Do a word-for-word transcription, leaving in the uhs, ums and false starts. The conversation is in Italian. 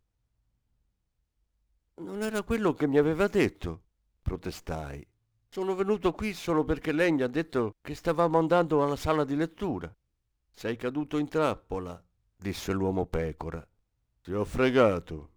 Non era quello che mi aveva detto, protestai. Sono venuto qui solo perché lei mi ha detto che stavamo andando alla sala di lettura. Sei caduto in trappola, disse l'uomo pecora. Ti ho fregato,